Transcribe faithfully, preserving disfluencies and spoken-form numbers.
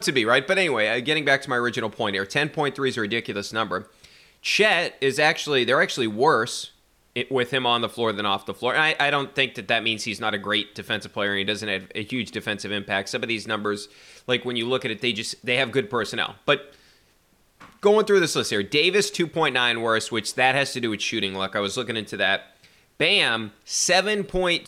to be, right? But anyway, uh, getting back to my original point here, ten point three is a ridiculous number. Chet is actually, they're actually worse it, with him on the floor than off the floor. And I, I don't think that that means he's not a great defensive player and he doesn't have a huge defensive impact. Some of these numbers, like when you look at it, they just, they have good personnel. But going through this list here, Davis two point nine worse, which that has to do with shooting luck. I was looking into that. Bam, seven point